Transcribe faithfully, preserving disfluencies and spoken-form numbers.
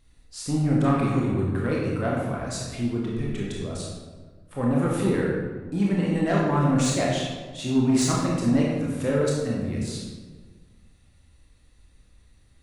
Señor Don Quixote would greatly gratify us if he would depict her to us. For never fear, even in an outline or sketch, she will be something to make the fairest envious.